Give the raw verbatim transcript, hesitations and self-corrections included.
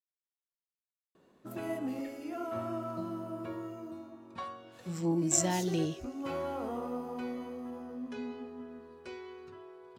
Vous allez